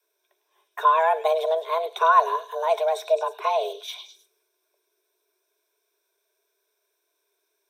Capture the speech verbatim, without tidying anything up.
Kyra, Benjamin and Tyler are later rescued by Paige.